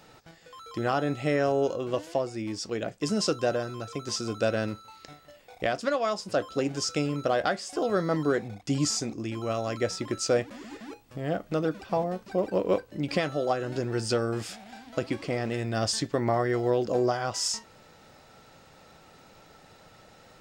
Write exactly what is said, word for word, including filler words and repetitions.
Do not inhale the fuzzies. Wait, isn't this a dead end? I think this is a dead end. Yeah, it's been a while since I played this game, but I, I still remember it decently well, I guess you could say. Yeah, another power-up. Whoa, whoa, whoa. You can't hold items in reserve like you can in uh, Super Mario World, alas.